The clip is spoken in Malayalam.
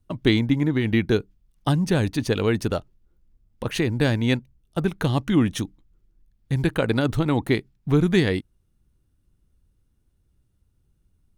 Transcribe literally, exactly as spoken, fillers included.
പെയിന്റിങ്ങിന് വേണ്ടീട്ട് അഞ്ചാഴ്ച ചെലവഴിച്ചതാ, പക്ഷേ എന്റെ അനിയൻ അതിൽ കാപ്പി ഒഴിച്ചു. എന്റെ കഠിനാധ്വാനം ഒക്കെ വെറുതെയായി.